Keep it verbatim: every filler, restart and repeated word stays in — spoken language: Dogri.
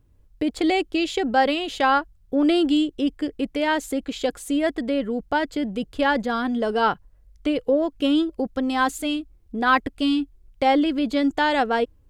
पिछले किश ब'रें शा उ'नें गी इक इतिहासिक शख्सियत दे रूपा च दिक्खेआ जान लगा ते ओह् केईं उपन्यासें, नाटकें, टेलीविजन धारावाहिकें